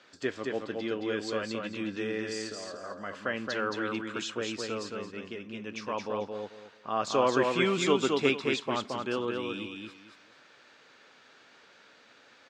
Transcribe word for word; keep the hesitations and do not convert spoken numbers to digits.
difficult, difficult to deal, to deal with, so I need so to I do need this, this, or, or my friends, friends are really persuasive, persuasive and they get me into trouble. trouble. Uh, so uh, a so refusal, refusal to take, take responsibility, responsibility